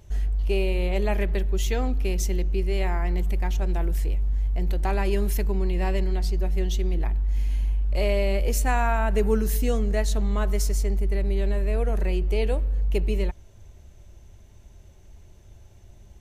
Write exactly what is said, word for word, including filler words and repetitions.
que es la repercusión que se le pide, a, en este caso, a Andalucía. En total hay once comunidades en una situación similar. Eh, esa devolución de esos más de sesenta y tres millones de euros, reitero, que pide la